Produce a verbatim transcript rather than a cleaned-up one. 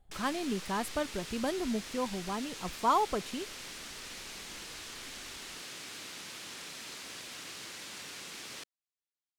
ચોખાની નિકાસ પર પ્રતિબંધ મૂક્યો હોવાની અફવાઓ પછી